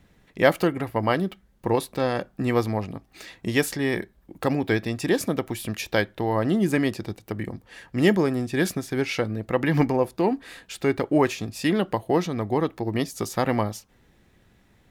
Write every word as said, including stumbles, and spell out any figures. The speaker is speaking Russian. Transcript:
И автор графоманит просто невозможно. И если кому-то это интересно, допустим, читать, то они не заметят этот объем. Мне было неинтересно совершенно. И проблема была в том, что это очень сильно похоже на «Город полумесяца» Сары Маас.